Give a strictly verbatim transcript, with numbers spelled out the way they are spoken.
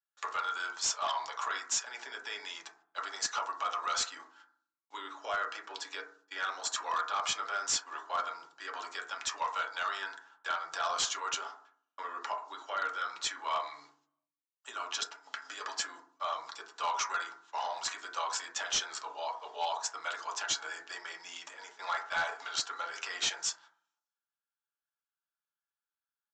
preventatives, um, the crates, anything that they need, everything's covered by the rescue. We require people to get the animals to our adoption events. We require them to be able to get them to our veterinarian down in Dallas, Georgia. And we require them to, um, you know, just be able to um, get the dogs ready for homes, give the dogs the attentions, the walk, the walks, the medical attention that they, they may need, anything like that, administer medications.